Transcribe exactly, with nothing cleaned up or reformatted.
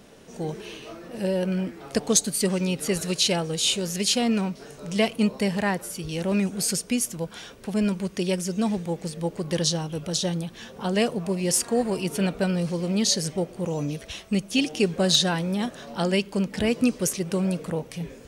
Також тут сьогодні це звучало, що, звичайно, для інтеграції ромів у суспільство повинно бути як з одного боку, з боку держави бажання, але обов'язково, і це, напевно, і головніше, з боку ромів. Не тільки бажання, але й конкретні послідовні кроки.